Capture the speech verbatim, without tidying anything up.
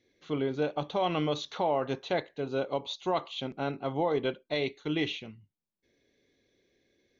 The autonomous car detected the obstruction and avoided a collision.